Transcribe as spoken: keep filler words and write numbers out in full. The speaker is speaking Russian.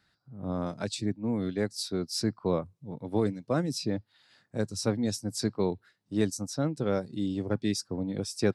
очередную лекцию цикла «Войны памяти». Это совместный цикл Ельцин-центра и Европейского университета